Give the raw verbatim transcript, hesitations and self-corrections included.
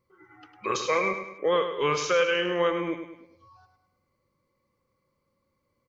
The sun was setting when